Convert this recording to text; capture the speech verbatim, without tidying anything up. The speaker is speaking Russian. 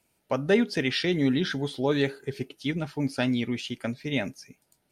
поддаются решению лишь в условиях эффективно функционирующей Конференции.